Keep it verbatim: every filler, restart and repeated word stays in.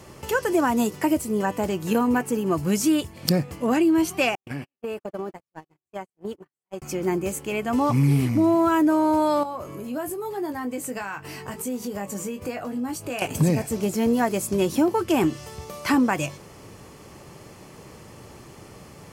京都ではねいっかげつにわたる祇園祭も無事、ね、終わりまして、ねえー、子どもたちは夏休み真っ最中なんですけれども、うん、もうあのー、言わずもがななんですが暑い日が続いておりまして、ね、しちがつ下旬にはですね兵庫県丹波で